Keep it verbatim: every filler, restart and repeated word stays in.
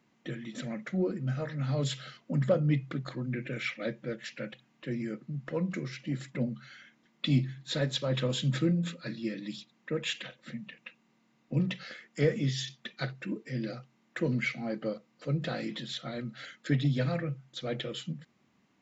der Literatur im Herrenhaus und war Mitbegründer der Schreibwerkstatt der Jürgen-Ponto-Stiftung, die seit zweitausendfünf alljährlich dort stattfindet. Und er ist aktueller Turmschreiber von Deidesheim für die Jahre zweitausendfünf